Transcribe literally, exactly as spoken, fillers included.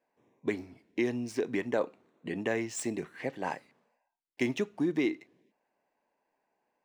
Bình yên giữa biến động đến đây xin được khép lại. Kính chúc quý vị